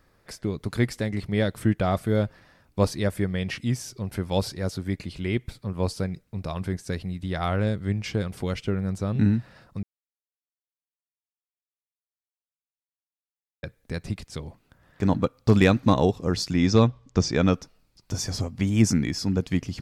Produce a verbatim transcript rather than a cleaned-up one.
du, du kriegst eigentlich mehr ein Gefühl dafür, was er für ein Mensch ist und für was er so wirklich lebt und was seine, unter Anführungszeichen, Ideale, Wünsche und Vorstellungen sind. Mhm. Und der, der tickt so. Genau, aber da lernt man auch als Leser, dass er nicht, dass er so ein Wesen ist und nicht wirklich